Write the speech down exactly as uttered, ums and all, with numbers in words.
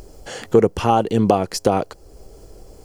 Go to pod inbox dot com.